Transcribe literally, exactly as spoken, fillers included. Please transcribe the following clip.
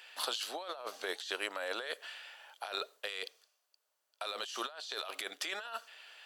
חשבו עליו בהקשרים האלה, על, על המשולש של ארגנטינה,